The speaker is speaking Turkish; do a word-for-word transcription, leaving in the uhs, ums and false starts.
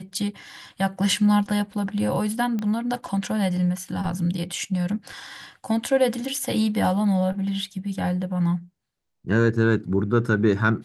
yaklaşımlar da yapılabiliyor. O yüzden bunların da kontrol edilmesi lazım diye düşünüyorum. Kontrol edilirse iyi bir alan olabilir gibi geldi bana. Evet, evet, burada tabii hem